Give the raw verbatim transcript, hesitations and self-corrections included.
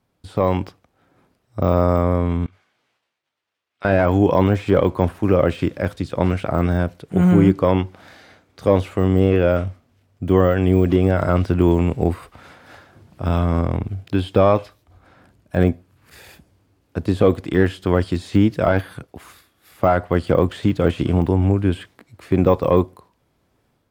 Interessant. Um, nou ja, hoe anders je je ook kan voelen als je echt iets anders aan hebt. Of mm. hoe je kan transformeren door nieuwe dingen aan te doen. Of, um, dus dat. En ik, het is ook het eerste wat je ziet eigenlijk. Of vaak wat je ook ziet als je iemand ontmoet. Dus ik vind dat ook